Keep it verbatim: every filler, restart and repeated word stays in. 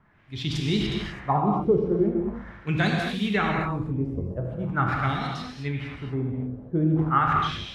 Geschichte nicht, war nicht so schön. Und dann flieht er aber zum Philippus. Er flieht nach Gad, nämlich zu dem König Achish.